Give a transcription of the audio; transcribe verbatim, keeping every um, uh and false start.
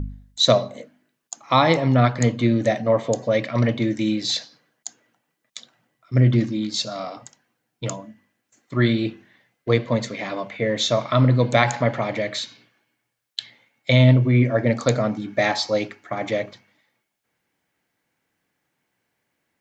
So I am not going to do that Norfolk Lake. I'm going to do these. I'm going to do these, uh, you know, three waypoints we have up here. So I'm going to go back to my projects, and we are going to click on the Bass Lake project.